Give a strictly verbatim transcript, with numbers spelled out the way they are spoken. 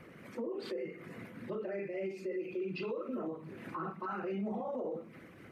Forse potrebbe essere che il giorno appare nuovo